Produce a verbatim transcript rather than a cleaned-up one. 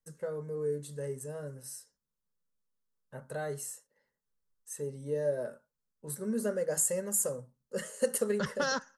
para o meu eu de dez anos atrás seria. Os números da Mega Sena são. Tô brincando.